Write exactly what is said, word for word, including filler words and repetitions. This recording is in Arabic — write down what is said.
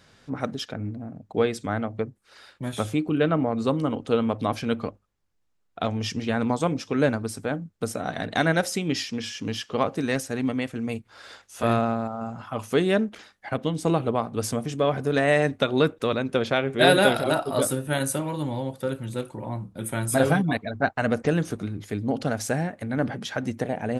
محدش كان كويس معانا وكده. ماشي. ففي كلنا معظمنا نقطة ما بنعرفش نقرأ، او مش مش يعني معظم، مش كلنا بس فاهم، بس يعني انا نفسي مش مش مش قراءتي اللي هي سليمه مية في المية. ايوه. فحرفيا احنا بنصلح لبعض، بس ما فيش بقى واحد يقول ايه انت غلطت ولا انت مش عارف ايه لا وانت مش لا عارف لا، اصل ايه. الفرنساوي برضه موضوع مختلف، مش زي القرآن ما انا الفرنساوي. فاهمك، انا فاهم. انا بتكلم في ال- في النقطه نفسها، ان انا ما بحبش حد يتريق عليا